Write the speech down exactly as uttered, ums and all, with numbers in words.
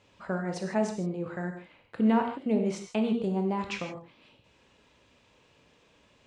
her as her husband knew her, could not have noticed anything unnatural.